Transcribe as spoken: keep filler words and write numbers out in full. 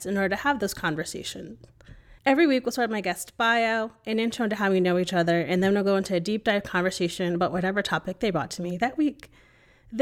in order to have those conversations. Every week we'll start with my guest bio, an intro into how we know each other, and then we'll go into a deep dive conversation about whatever topic they brought to me that week.